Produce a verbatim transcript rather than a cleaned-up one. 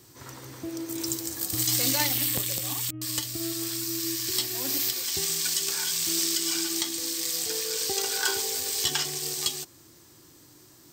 வெங்காயமும் போட்டுக்கிறோம்.